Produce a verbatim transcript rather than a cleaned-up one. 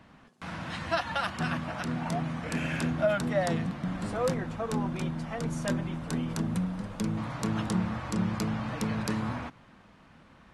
Okay. So your total will be ten seventy-three.